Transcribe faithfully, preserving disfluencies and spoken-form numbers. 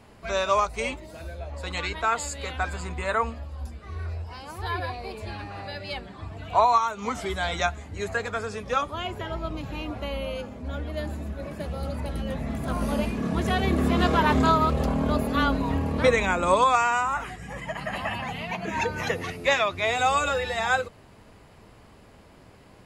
De dos aquí, señoritas, ¿qué tal se sintieron? Muy bien. Oh, ah, muy fina ella. ¿Y usted qué tal se sintió? Ay, saludos mi gente. No olviden suscribirse a todos los canales de sus amores. Muchas bendiciones para todos. Los amo. Miren, aloha. ¿Qué lo que lo, lo dile algo?